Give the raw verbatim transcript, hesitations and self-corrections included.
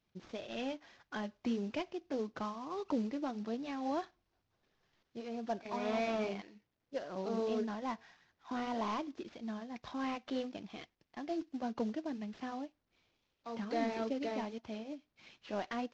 Sẽ, ờ, tìm các cái từ có cùng cái vần với nhau á. Như em vần oa chẳng À, hạn. Ví dụ ừ. em nói là hoa lá thì chị sẽ nói là thoa kem chẳng hạn. Đó, cái và cùng cái vần đằng sau ấy. Đó, Ok, mình sẽ chơi cái trò ok. như thế. Rồi ai